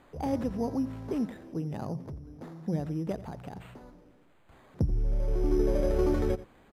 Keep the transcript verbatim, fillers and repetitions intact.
edge of what we think we know, wherever you get podcasts.